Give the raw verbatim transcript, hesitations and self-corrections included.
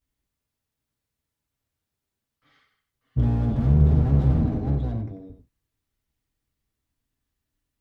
음, 저는 항상 뭐